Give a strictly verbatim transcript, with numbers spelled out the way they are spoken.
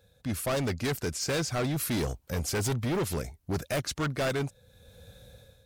You find the gift that says how you feel and says it beautifully with expert guidance